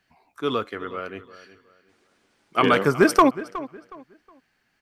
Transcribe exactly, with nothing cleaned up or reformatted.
Good luck, everybody. I'm like, because this don't, this don't, this don't, this don't.